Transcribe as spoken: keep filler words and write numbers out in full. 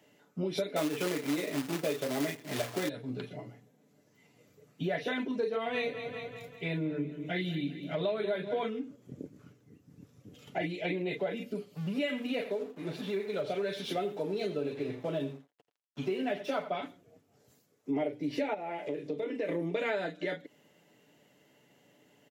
muy cerca donde yo me crié, en Punta de Chamamé, en la escuela de Punta de Chamamé. Y allá en Punta de Chamamé, en, ahí, al lado del galpón, hay, hay un eucalipto bien viejo, no sé si ven que los árboles esos se van comiendo lo que les ponen, y tiene una chapa martillada, eh, totalmente arrumbrada, que